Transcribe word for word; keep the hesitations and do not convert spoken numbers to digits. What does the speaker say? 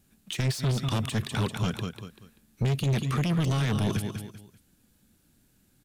JSON object output, making it pretty reliable if